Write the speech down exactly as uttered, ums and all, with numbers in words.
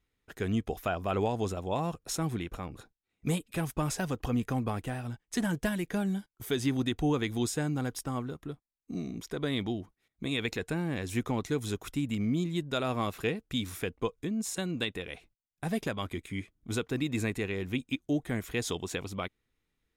reconnu pour faire valoir vos avoirs sans vous les prendre. Mais quand vous pensez à votre premier compte bancaire, tu sais, dans le temps à l'école, là, vous faisiez vos dépôts avec vos scènes dans la petite enveloppe. Là. Hum, c'était bien beau. Mais avec le temps, ce vieux compte-là vous a coûté des milliers de dollars en frais, puis vous ne faites pas une scène d'intérêt. Avec la Banque Q, vous obtenez des intérêts élevés et aucun frais sur vos services bancaires.